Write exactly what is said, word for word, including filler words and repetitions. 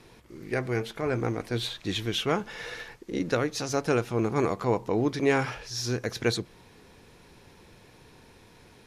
Ja byłem w szkole, mama też gdzieś wyszła i do ojca zatelefonowano około południa z ekspresu.